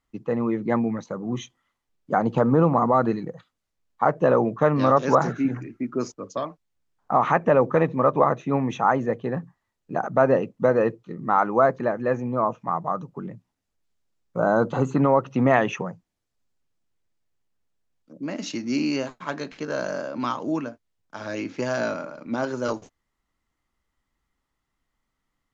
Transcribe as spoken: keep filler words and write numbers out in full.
التاني وقف جنبه ما سابوش، يعني كملوا مع بعض للاخر. حتى لو كان يعني مرات تحس واحد في فيهم في قصه، صح؟ اه حتى لو كانت مرات واحد فيهم مش عايزه كده، لا بدات بدات مع الوقت، لا لازم نقف مع بعض كلنا، فتحس ان هو اجتماعي شويه. ماشي، دي حاجه كده معقوله، هي فيها مغزى